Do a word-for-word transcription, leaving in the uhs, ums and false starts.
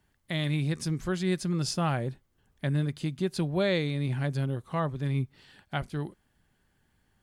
and he hits him. First, he hits him in the side, and then the kid gets away and he hides under a car. But then he, after